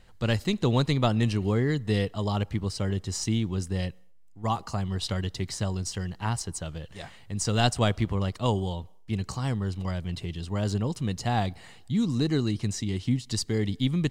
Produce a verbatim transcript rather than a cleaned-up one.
But I think the one thing about Ninja Warrior that a lot of people started to see was that rock climbers started to excel in certain assets of it. Yeah. And so that's why people are like, oh, well, being a climber is more advantageous. Whereas in Ultimate Tag, you literally can see a huge disparity even